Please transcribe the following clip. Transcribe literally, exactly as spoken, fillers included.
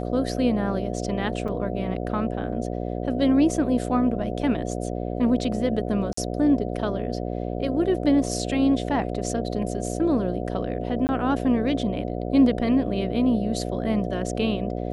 closely analogous to natural organic compounds, have been recently formed by chemists, and which exhibit the most splendid colors, it would have been a strange fact if substances similarly colored had not often originated, independently of any useful end thus gained,